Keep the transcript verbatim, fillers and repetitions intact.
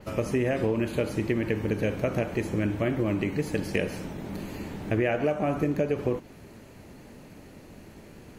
आसपास ही है भुवनेश्वर सिटी में टेम्परेचर था सैंतीस पॉइंट एक डिग्री सेल्सियस। अभी अगला पाँच दिन का जो